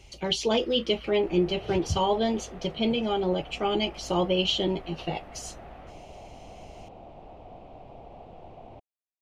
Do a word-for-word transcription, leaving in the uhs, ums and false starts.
are slightly different in different solvents depending on electronic solvation effects.